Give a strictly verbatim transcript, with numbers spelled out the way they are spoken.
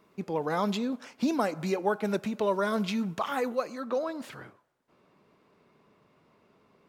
people around you. He might be at work in the people around you by what you're going through.